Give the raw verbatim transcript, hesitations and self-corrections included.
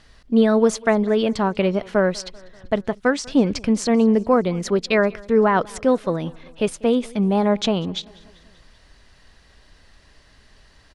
Neil was friendly and talkative at first, but at the first hint concerning the Gordons which Eric threw out skillfully, his face and manner changed.